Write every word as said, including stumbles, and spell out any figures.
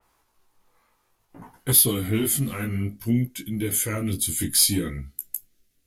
Es soll helfen, einen Punkt in der Ferne zu fixieren.